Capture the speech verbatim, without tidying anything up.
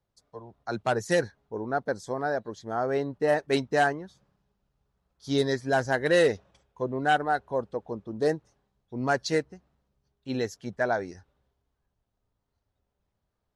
por, al parecer, por una persona de aproximadamente veinte años, quienes las agrede con un arma corto contundente, un machete, y les quita la vida.